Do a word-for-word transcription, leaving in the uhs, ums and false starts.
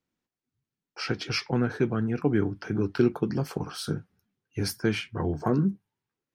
Przecież one chyba nie robią tego tylko dla forsy. Jesteś bałwan?